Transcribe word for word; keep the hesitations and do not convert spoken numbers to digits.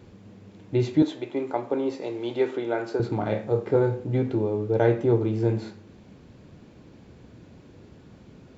Disputes between companies and media freelancers might occur due to a variety of reasons